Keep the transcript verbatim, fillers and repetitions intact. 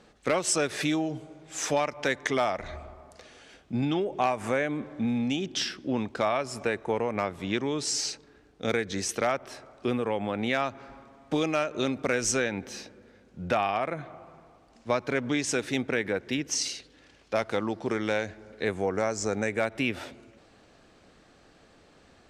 Vreau să fiu foarte clar. Nu avem nici un caz de coronavirus înregistrat în România până în prezent, dar va trebui să fim pregătiți dacă lucrurile evoluează negativ.